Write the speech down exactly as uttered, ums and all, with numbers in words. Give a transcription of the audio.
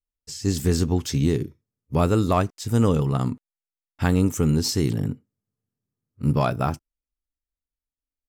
is visible to you by the light of an oil lamp hanging from the ceiling, and by that